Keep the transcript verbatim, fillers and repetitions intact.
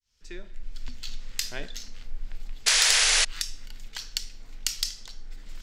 Two, right?